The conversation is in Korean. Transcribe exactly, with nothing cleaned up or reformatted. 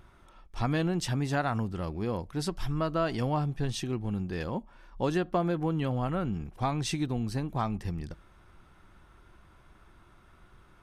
밤에는 잠이 잘 안 오더라고요. 그래서 밤마다 영화 한 편씩을 보는데요. 어젯밤에 본 영화는 광식이 동생 광태입니다.